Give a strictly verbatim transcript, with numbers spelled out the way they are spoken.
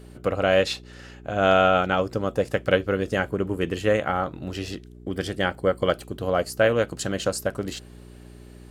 prohraješ uh, na automatech, tak pravděpodobně tě nějakou dobu vydržej a můžeš udržet nějakou jako laťku toho lifestylu, jako přemýšlel jsi takhle, když